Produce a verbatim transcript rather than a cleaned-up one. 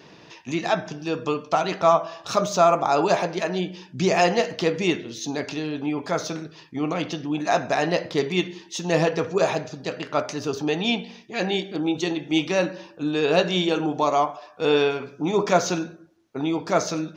اللي لعب بطريقه خمسة أربعة واحد، يعني بعناء كبير. سنا نيوكاسل يونايتد وين لعب بعناء كبير، سنا هدف واحد في الدقيقه ثلاثة وثمانين يعني من جانب ميغال. هذه هي المباراه. نيوكاسل نيوكاسل